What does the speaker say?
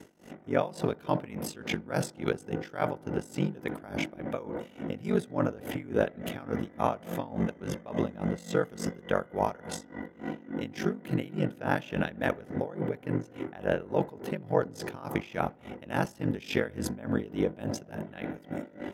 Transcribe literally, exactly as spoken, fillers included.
He also accompanied search and rescue as they traveled to the scene of the crash by boat, and he was one of the few that encountered the odd foam that was bubbling on the surface of the dark waters. In true Canadian fashion, I met with Laurie Wickens at a local Tim Hortons coffee shop and asked him to share his memory of the events of that night with me.